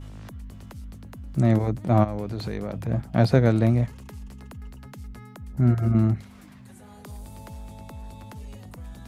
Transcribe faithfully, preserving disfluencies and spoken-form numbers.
नहीं वो, हाँ वो तो सही बात है, ऐसा कर लेंगे। हम्म हम्म।